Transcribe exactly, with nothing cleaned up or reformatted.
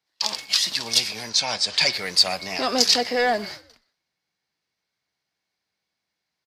Oh, you said you were leaving her inside, so take her inside now. You want me to take her in?